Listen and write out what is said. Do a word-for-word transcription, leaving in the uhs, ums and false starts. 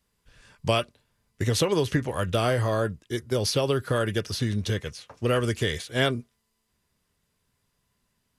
But because some of those people are diehard, it, they'll sell their car to get the season tickets, whatever the case. And